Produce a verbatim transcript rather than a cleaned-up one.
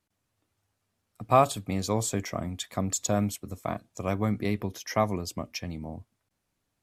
A part of me is also trying to come to terms with the fact that I won't be able to travel as much anymore.